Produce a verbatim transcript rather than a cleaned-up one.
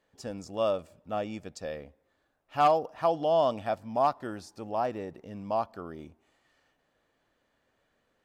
Puritans love naivete. How, how long have mockers delighted in mockery?